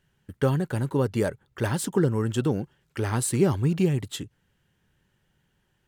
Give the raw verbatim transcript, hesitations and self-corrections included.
ஸ்ட்ரிக்ட்டான கணக்கு வாத்தியார் கிளாசுக்குள்ள நுழைஞ்சதும் கிளாசே அமைதியாயிடுச்சு.